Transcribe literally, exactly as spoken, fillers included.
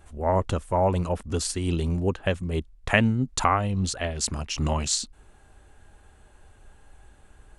Water falling off the ceiling would have made ten times as much noise.